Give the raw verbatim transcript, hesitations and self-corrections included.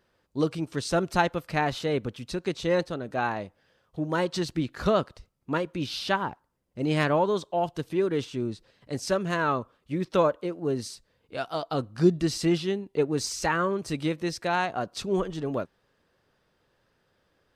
looking for some type of cachet, but you took a chance on a guy who might just be cooked, might be shot, and he had all those off-the-field issues, and somehow you thought it was a, a good decision, it was sound to give this guy a two hundred and what?